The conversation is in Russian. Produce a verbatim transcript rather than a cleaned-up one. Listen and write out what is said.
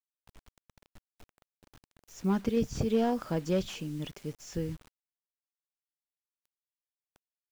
смотреть сериал ходячие мертвецы